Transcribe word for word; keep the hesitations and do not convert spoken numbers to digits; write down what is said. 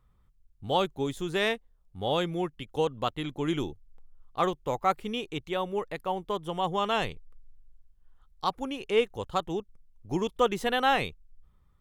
মই কৈছো যে মই মোৰ টিকট বাতিল কৰিলোঁ আৰু টকাখিনি এতিয়াও মোৰ একাউণ্টত জমা হোৱা নাই। আপুনি এই কথাটোত গুৰুত্ব দিছেনে নাই?